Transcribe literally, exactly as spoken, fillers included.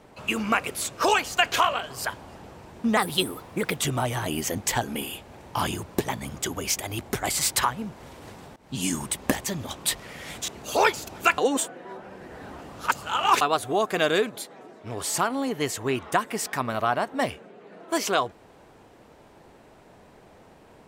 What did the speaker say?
You maggots, hoist the colours! Now you, look into my eyes and tell me, are you planning to waste any precious time? You'd better not. Hoist the... I was walking around. No, suddenly this wee duck is coming right at me. This little...